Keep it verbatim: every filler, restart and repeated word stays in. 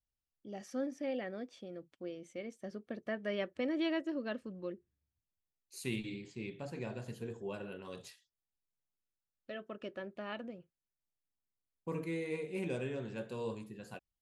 Las once de la noche, no puede ser, está súper tarde y apenas llegas de jugar fútbol. Sí, sí, pasa que acá se suele jugar a la noche, Pero ¿por qué tan tarde? porque es el horario donde ya todos, viste, ya saben.